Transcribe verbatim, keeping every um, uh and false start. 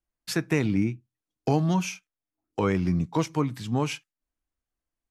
σε τέλει, όμως ο ελληνικός πολιτισμός